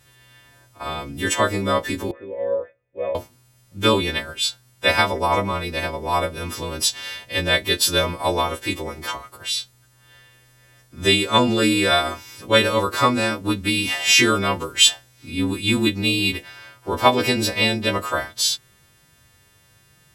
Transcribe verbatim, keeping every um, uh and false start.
Um, you're talking about people who are, well, billionaires. They have a lot of money, they have a lot of influence, and that gets them a lot of people in Congress. The only uh, way to overcome that would be sheer numbers. You, you would need Republicans and Democrats